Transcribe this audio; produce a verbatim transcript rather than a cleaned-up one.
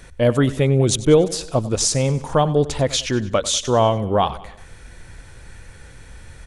Everything was built of the same crumble-textured but strong rock.